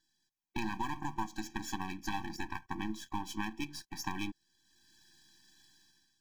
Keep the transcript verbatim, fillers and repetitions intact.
Elabora propostes personalitzades de tractaments cosmètics que establint